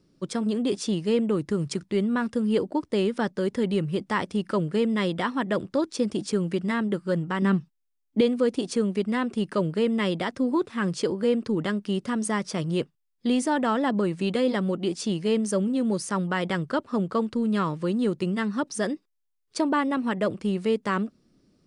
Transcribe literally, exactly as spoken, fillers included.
một trong những địa chỉ game đổi thưởng trực tuyến mang thương hiệu quốc tế và tới thời điểm hiện tại thì cổng game này đã hoạt động tốt trên thị trường Việt Nam được gần ba năm. Đến với thị trường Việt Nam thì cổng game này đã thu hút hàng triệu game thủ đăng ký tham gia trải nghiệm. Lý do đó là bởi vì đây là một địa chỉ game giống như một sòng bài đẳng cấp Hồng Kông thu nhỏ với nhiều tính năng hấp dẫn. Trong ba năm hoạt động thì V tám